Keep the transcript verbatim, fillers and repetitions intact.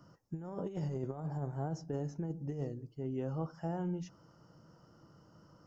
نوعی حیوان هم هست به اسم دل که یهو خر میشه